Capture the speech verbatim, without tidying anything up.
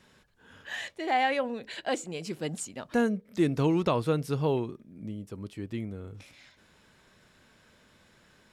这还要用二十年去分析呢。但点头如捣蒜之后，你怎么决定呢？